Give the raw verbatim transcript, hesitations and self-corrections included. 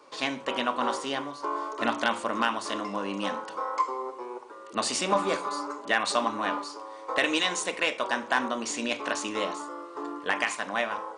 gente que no conocíamos, que nos transformamos en un movimiento. Nos hicimos viejos, ya no somos nuevos. Terminé en secreto cantando mis siniestras ideas. La casa nueva